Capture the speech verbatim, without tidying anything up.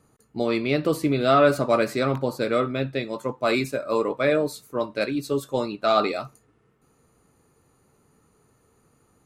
Movimientos similares aparecieron posteriormente en otros países europeos fronterizos con Italia.